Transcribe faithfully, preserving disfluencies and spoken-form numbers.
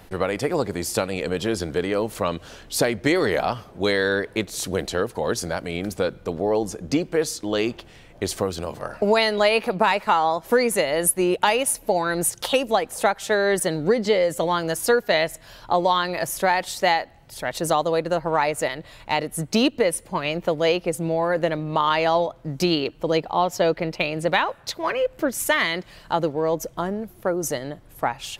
Everybody, take a look at these stunning images and video from Siberia, where it's winter, of course, and that means that the world's deepest lake is frozen over. When Lake Baikal freezes, the ice forms cave-like structures and ridges along the surface along a stretch that stretches all the way to the horizon. At its deepest point, the lake is more than a mile deep. The lake also contains about twenty percent of the world's unfrozen fresh